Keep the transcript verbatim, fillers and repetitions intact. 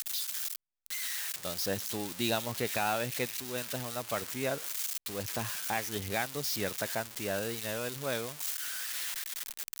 Entonces tú, digamos que cada vez que tú entras a una partida, tú estás arriesgando cierta cantidad de dinero del juego